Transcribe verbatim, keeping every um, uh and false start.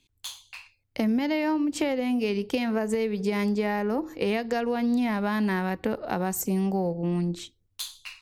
Emmere y'omuceere ng'eriko enva z'ebijanjaalo eyaggalwa nnyo abaana abato abasinga obungi.